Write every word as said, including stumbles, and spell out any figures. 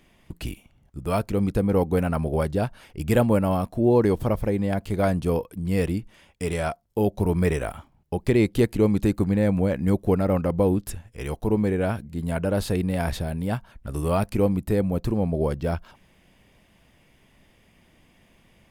Okay. Thutha wa kilomita mĩrongo ĩna na mũgwanja ingĩra mwena waku ũrĩo barabara-inĩ ya Kĩganjo Nyeri ĩrĩa ũkũrũmĩrĩra. Ũkĩrĩkia kilomita ikũmi na ĩmwe nĩ ũkuona roundabout ĩrĩa ũkũrũmĩrĩra nginya ndaraca-inĩ ya Chania, na thutha wa kilomita ĩmwe turuma mũgwanja